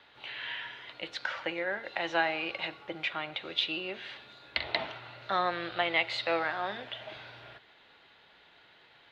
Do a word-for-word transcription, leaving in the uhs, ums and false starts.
it's clear, as I have been trying to achieve. Um, my next go round,